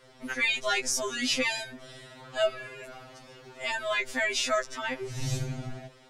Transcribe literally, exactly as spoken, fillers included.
create like solution um, in like very short time.